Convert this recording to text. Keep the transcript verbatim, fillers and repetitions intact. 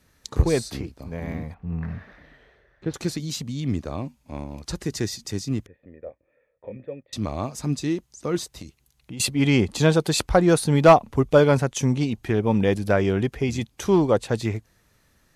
쿠에티. 네. 음. 계속해서 이십이위입니다. 어, 차트에 재, 재진입했습니다. 검정 치마 삼 집 Thirsty. 이십일위 지난 차트 십팔위였습니다. 볼빨간 사춘기 이피 앨범 레드 다이어리 페이지 이가 차지했